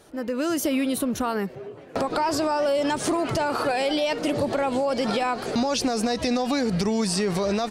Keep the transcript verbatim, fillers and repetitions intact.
Надивилися юні сумчани. Показували на фруктах електрику проводять, як. Можна знайти нових друзів,